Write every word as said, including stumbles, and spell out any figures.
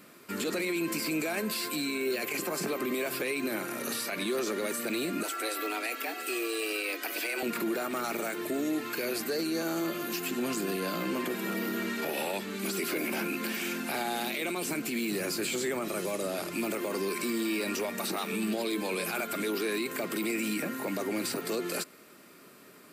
Jo tenia vint-i-cinc anys i aquesta va ser la primera feina seriosa que vaig tenir després d'una beca, i perquè fèiem un programa a RAC u que es deia... Hosti, com es deia? Me'n recordo. Oh, m'estic fent gran. Uh, érem els Antivilles, això sí que me'n recorda, me'n recordo, i ens ho vam passar molt i molt bé. Ara també us he de dir que el primer dia, quan va començar tot...